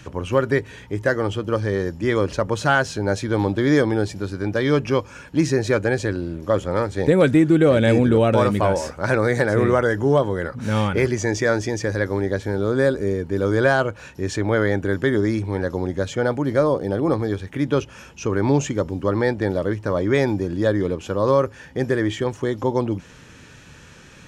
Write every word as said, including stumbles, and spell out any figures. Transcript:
Por suerte está con nosotros eh, Diego El Sapo Sass, nacido en Montevideo en mil novecientos setenta y ocho, licenciado, tenés el cosa, ¿no? Sí. Tengo el título el en algún título, lugar de mi casa. Por favor, ah, no digan en algún sí. lugar de Cuba, porque no. no, no. Es licenciado en Ciencias de la Comunicación de la UDELAR, eh, se mueve entre el periodismo y la comunicación, ha publicado en algunos medios escritos sobre música, puntualmente en la revista Vaivén del diario El Observador, en televisión fue co-conductor